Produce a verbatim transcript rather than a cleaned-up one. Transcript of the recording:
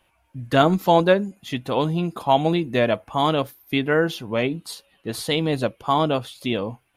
Dumbfounded, she told him calmly that a pound of feathers weighed the same as a pound of steel.